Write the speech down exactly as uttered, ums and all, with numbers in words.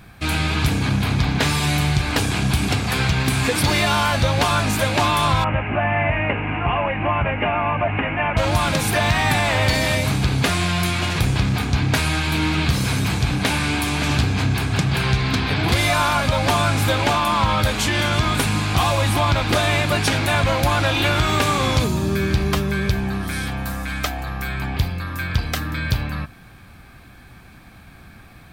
Cause we are the ones that wanna play, always wanna go, but you never wanna stay. And we are the ones that wanna choose, always wanna play, but you never wanna lose.